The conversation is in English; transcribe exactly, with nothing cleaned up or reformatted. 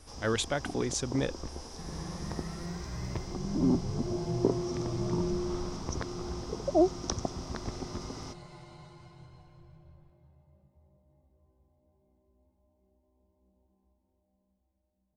I respectfully submit.